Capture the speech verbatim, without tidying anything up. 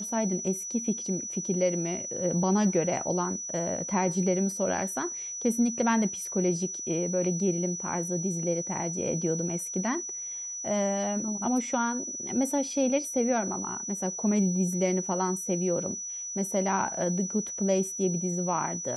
sorsaydın, eski fikrim, fikirlerimi, e, bana göre olan e, tercihlerimi sorarsan, kesinlikle ben de psikolojik e, böyle gerilim tarzı dizileri tercih ediyordum eskiden. Ee, Evet. Ama şu an mesela şeyleri seviyorum, ama mesela komedi dizilerini falan seviyorum. Mesela e, The Good Place diye bir dizi vardı.